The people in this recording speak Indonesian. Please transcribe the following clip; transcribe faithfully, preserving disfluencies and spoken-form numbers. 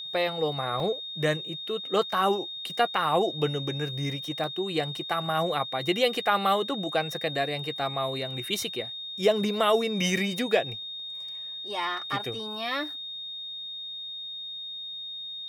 apa yang lo mau, dan itu lo tahu, kita tahu bener-bener diri kita tuh yang kita mau apa. Jadi yang kita mau tuh bukan sekedar yang kita mau yang di fisik ya, yang dimauin diri juga nih. Ya, gitu. Artinya